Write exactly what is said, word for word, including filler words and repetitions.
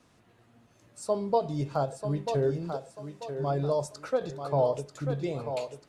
Somebody had Somebody returned, had returned my lost credit card to the bank.